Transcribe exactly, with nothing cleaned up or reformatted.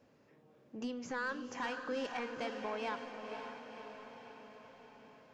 dim sum, chai kuih, and tempoyak.